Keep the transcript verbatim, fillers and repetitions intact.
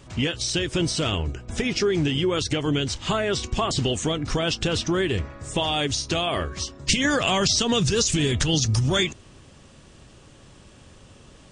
yet safe and sound, featuring the U S government's highest possible front crash test rating, five stars. Here are some of this vehicle's great